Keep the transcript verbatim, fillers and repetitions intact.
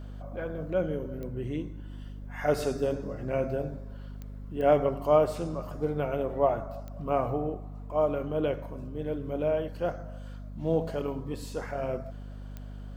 لأنهم لم يؤمنوا به حسدا وعنادا. يا أبا القاسم أخبرنا عن الرعد ما هو؟ قال ملك من الملائكة موكل بالسحاب.